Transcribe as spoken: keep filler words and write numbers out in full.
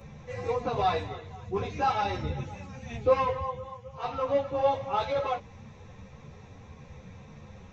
सब आएंगे, उड़ीसा आएंगे, तो हम लोगों को आगे बढ़